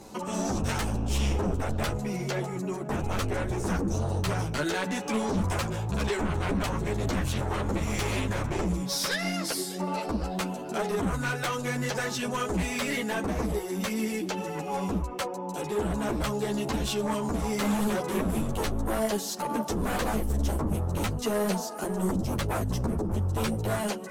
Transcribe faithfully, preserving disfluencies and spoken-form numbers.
That that me and you know that my girl is a cobra. I like the truth, I dey run along anytime she want me in a bed. I dey run along anytime she want me in a bed. I dey run along anytime she want me in a bed. Get worse, come into my life and drop me pictures. I know you watch me pretend that